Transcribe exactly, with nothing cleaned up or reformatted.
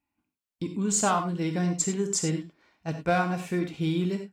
I udsagnet ligger en tillid til, at børn er født hele